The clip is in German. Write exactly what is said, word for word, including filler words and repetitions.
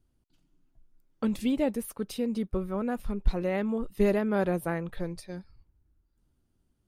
Und wieder diskutieren die Bewohner von Palermo, wer der Mörder sein könnte.